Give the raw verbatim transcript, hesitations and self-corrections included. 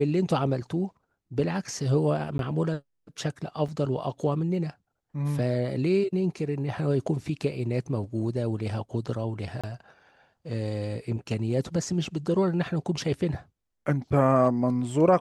اللي انتوا عملتوه بالعكس هو معمولة بشكل أفضل وأقوى مننا. مم. فليه ننكر إن احنا يكون في كائنات موجودة ولها قدرة ولها آه إمكانيات، بس مش بالضرورة إن احنا نكون شايفينها. انت منظورك